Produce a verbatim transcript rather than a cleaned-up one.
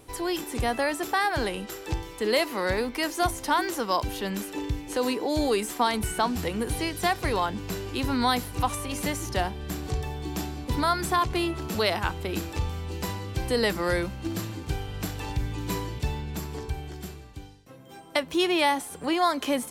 to eat together as a family. Deliveroo gives us tons of options, so we always find something that suits everyone, even my fussy sister. If Mum's happy, we're happy. Deliveroo. At P B S, we want kids